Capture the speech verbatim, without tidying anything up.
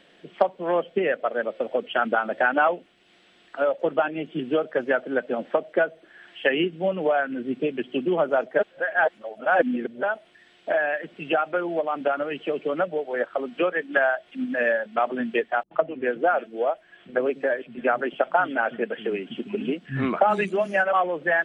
سەد ڕۆژتەیە پەڕێ بەسەر خۆ پیشاندانەکانە و قوربانیەکی زۆر کە زیاتر لە پێنج سەد کەس شەهید بوون و نزیکەی بیست و دوو هەزار کەس میردا استیجابە و وەڵامدانەوەی کەوتۆ نەبووە بۆیە خەڵک جۆرێک لە با بڵێن بێتاقەت و بێزار بووە لەوەی کە استیجابەی شەقام ناکرێت بە شێوەیەکی کولی. خاڵی دووەمیان ماڵۆزیان